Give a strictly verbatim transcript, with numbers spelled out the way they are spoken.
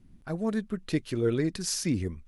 I wanted particularly to see him,